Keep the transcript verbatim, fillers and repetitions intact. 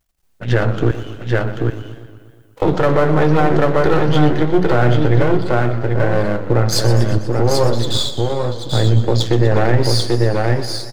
Já foi, já foi. Eu trabalho mais na trabalho mais na tributagem, tá ligado? Tá ligado? É, apuração de impostos, impostos, mais impostos federais, federais.